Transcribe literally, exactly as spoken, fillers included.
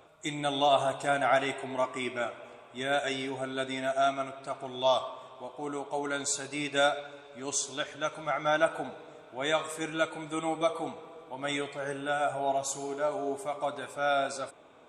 إن الله كان عليكم رقيبا يا أيها الذين آمنوا اتقوا الله وقولوا قولا سديدا يصلح لكم أعمالكم ويغفر لكم ذنوبكم ومن يطع الله ورسوله فقد فاز.